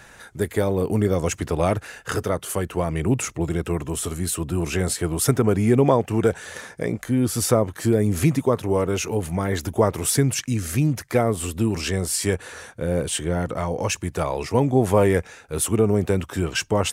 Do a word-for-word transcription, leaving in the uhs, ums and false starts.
daquela unidade hospitalar. Retrato feito há minutos pelo diretor do Serviço de Urgência do Santa Maria, numa altura em que se sabe que em vinte e quatro horas houve mais de quatrocentos e vinte casos de urgência a chegar ao hospital. João Gouveia assegura, no entanto, que a resposta